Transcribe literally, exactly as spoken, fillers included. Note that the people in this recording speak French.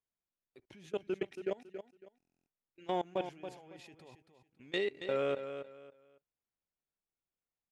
Plusieurs de mes clients. Non, moi je vais les envoyer chez toi. Mais euh,